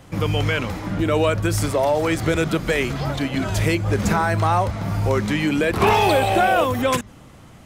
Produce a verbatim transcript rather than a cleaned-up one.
the momentum. You know what? This has always been a debate. Do you take the timeout or do you let... Throw it down, young...